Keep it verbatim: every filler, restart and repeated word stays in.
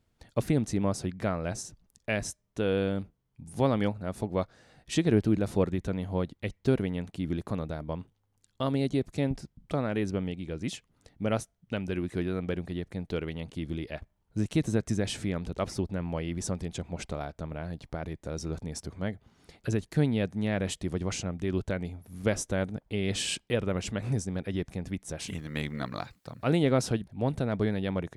A film címe az, hogy Gunless. Ezt uh, valami oknál fogva sikerült úgy lefordítani, hogy egy törvényen kívüli Kanadában. Ami egyébként talán részben még igaz is, mert azt nem derül ki, hogy az emberünk egyébként törvényen kívüli-e. Ez egy kétezer-tízes film, tehát abszolút nem mai, viszont én csak most találtam rá, egy pár héttel ezelőtt néztük meg. Ez egy könnyed nyáresti vagy vasárnap délutáni western, és érdemes megnézni, mert egyébként vicces. Én még nem láttam. A lényeg az, hogy Montanában jön egy amerikai